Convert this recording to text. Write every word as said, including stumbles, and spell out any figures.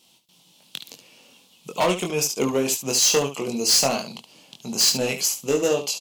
The alchemist erased the circle in the sand, and the snakes slithered